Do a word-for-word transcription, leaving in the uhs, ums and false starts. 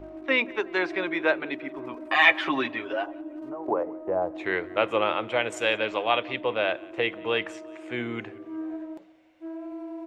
think that there's going to be that many people who actually do that. No way. Yeah, true. That's what I'm trying to say. There's a lot of people that take Blake's food